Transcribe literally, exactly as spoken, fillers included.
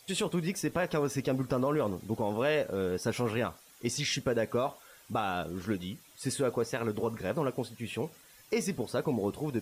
J'ai surtout dit que c'est pas qu'un, c'est qu'un bulletin dans l'urne. Donc en vrai, euh, ça change rien. Et si je suis pas d'accord, bah je le dis. C'est ce à quoi sert le droit de grève dans la Constitution. Et c'est pour ça qu'on me retrouve depuis